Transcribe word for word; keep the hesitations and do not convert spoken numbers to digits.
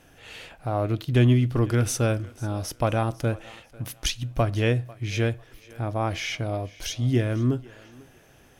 Do té daňové progrese spadáte v případě, že váš příjem